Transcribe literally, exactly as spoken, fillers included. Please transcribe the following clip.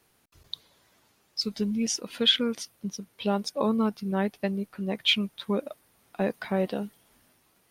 Sudanese officials and the plant's owner denied any connection to Al-Qaeda.